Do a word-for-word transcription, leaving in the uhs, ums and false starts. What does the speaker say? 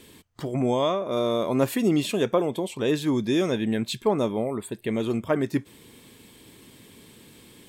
Pour moi, euh, on a fait une émission il y a pas longtemps sur la S V O D, on avait mis un petit peu en avant le fait qu'Amazon Prime était